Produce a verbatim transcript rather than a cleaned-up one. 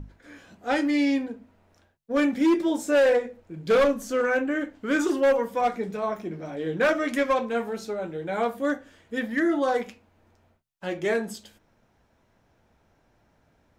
I mean, when people say, don't surrender, this is what we're fucking talking about here. Never give up, never surrender. Now, if we're, if you're like, against